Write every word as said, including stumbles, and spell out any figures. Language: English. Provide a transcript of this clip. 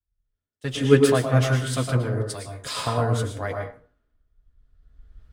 that you would like measure something where it's like colors are bright.